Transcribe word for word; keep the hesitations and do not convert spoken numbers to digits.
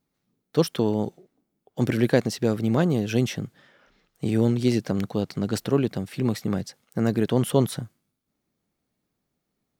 то, что он привлекает на себя внимание женщин, и он ездит там куда-то на гастроли, там в фильмах снимается. Она говорит, он солнце.